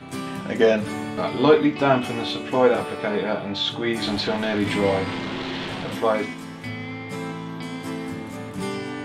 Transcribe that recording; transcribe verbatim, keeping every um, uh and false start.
Again, right, lightly dampen the supplied applicator and squeeze until nearly dry. Apply